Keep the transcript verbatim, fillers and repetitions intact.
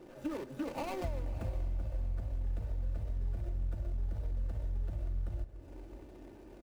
You, you, hold on.